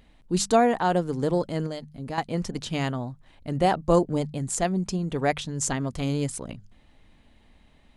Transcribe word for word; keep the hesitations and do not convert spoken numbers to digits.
We started out of the little inlet and got into the channel, and that boat went in seventeen directions simultaneously.